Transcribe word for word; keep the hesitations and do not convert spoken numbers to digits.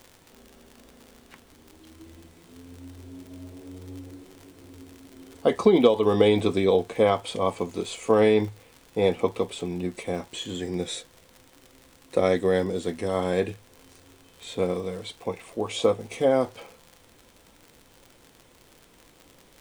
I cleaned all the remains of the old caps off of this frame and hooked up some new caps using this diagram as a guide. So there's point four seven cap,